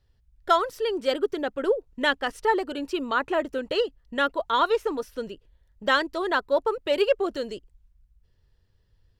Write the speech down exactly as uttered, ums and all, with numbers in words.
Counselling జరుగుతున్నప్పుడు నా కష్టాల గురించి మాట్లాడుతుంటే నాకు ఆవేశం వస్తుంది, దాంతో నా కోపం పెరిగిపోతుంది.